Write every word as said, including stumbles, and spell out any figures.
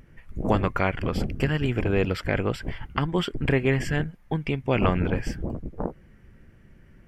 Cuando Carlos queda libre de los cargos, ambos regresan un tiempo a Londres.